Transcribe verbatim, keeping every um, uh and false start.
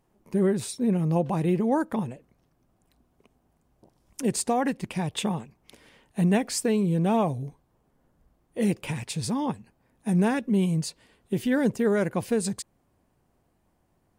there was, you know, nobody to work on it. It started to catch on. And next thing you know, it catches on. And that means if you're in theoretical physics,